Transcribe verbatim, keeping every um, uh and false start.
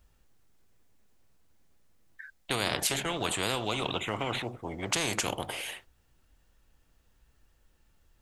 对，其实我觉得我有的时候是属于这种。